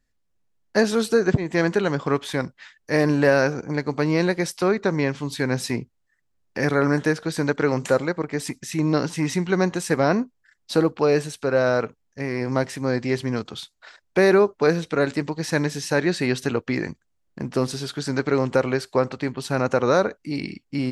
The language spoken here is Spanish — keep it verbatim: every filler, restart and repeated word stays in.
Eso es de- definitivamente la mejor opción. En la, en la compañía en la que estoy también funciona así. Eh, realmente es cuestión de preguntarle, porque si, si no, si simplemente se van, solo puedes esperar eh, un máximo de diez minutos. Pero puedes esperar el tiempo que sea necesario si ellos te lo piden. Entonces es cuestión de preguntarles cuánto tiempo se van a tardar y,